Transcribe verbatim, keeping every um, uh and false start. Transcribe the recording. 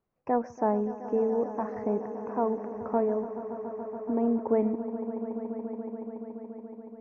Gawsai giw achub pawb coil maengwyn.